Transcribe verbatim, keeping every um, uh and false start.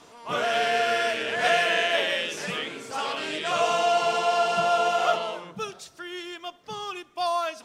Hey, hey, sing Sonny Doe. Boots free, my bully boys.